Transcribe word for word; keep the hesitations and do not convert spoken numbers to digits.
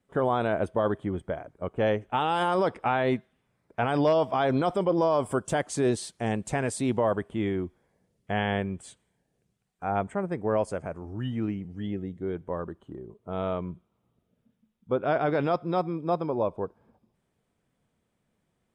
Carolina as barbecue was bad. Okay, I look, I and I love, I have nothing but love for Texas and Tennessee barbecue, and I'm trying to think where else I've had really, really good barbecue. Um, but I, I've got nothing, nothing, nothing but love for it.